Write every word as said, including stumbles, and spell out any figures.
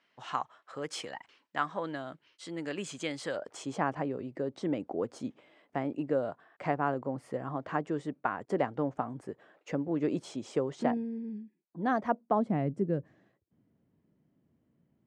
号合起来，然后呢是那个力奇建设旗下它有一个智美国际，反正一个开发的公司，然后它就是把这两栋房子全部就一起修缮。嗯，那它包起来这个